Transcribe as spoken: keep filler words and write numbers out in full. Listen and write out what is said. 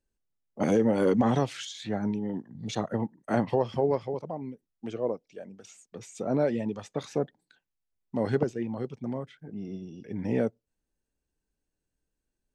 ما ما اعرفش يعني. مش ع... هو هو هو طبعا مش غلط يعني، بس بس انا يعني بستخسر موهبه زي موهبه نيمار، ال- ان هي